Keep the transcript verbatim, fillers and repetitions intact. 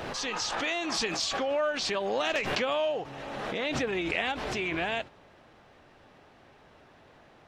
And spins and scores. He'll let it go into the empty net.